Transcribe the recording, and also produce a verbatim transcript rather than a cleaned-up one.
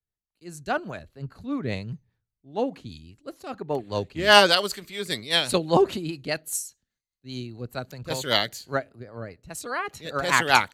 is done with, including Loki. Let's talk about Loki. Yeah, that was confusing. Yeah. So Loki gets the, what's that thing called? Tesseract. Right, right. Tesseract? Yeah, or Tesseract. Act?